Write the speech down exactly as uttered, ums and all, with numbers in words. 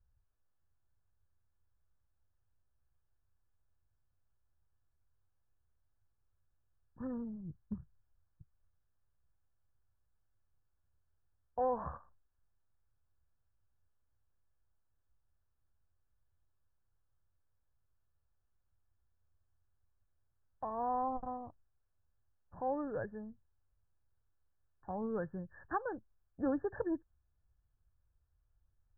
嗯，哦，哦，好恶心，好恶心。他们有一些特别